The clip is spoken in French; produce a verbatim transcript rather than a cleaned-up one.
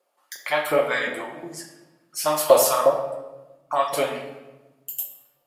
quatre-vingt-douze, cent soixante, Antony.